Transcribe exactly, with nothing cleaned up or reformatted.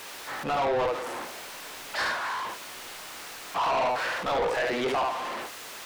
那我好，那我才是一号。